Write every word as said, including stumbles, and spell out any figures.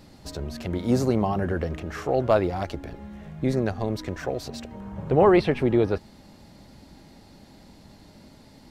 Systems can be easily monitored and controlled by the occupant using the home's control system. The more research we do as a